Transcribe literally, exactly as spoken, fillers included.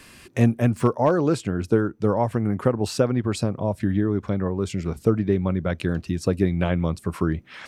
And and for our listeners, they're they're offering an incredible seventy percent off your yearly plan to our listeners with a thirty-day money-back guarantee. It's like getting nine months for free.